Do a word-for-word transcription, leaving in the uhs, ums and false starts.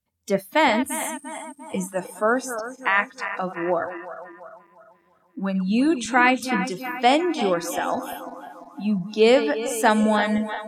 Defense is the first act of war. When you try to defend yourself, you give someone